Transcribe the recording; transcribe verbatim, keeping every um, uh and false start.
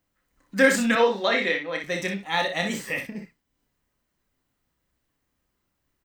There's no lighting, like, they didn't add anything.